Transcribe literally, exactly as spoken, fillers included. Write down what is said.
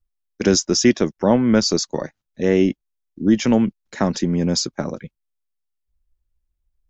It is the seat of Brome-Missisquoi, a regional county municipality.